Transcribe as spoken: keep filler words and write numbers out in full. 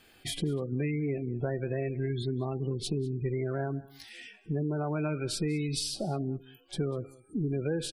Two of me and David Andrews and my little team getting around. And then when I went overseas um, to a university,